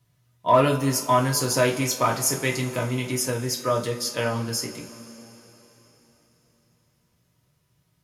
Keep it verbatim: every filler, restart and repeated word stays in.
All of these honor societies participate in community service projects around the city.